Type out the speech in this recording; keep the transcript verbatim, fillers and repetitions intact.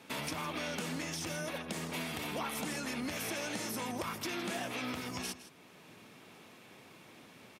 Common mission. What's really missing is a rockin' revolution.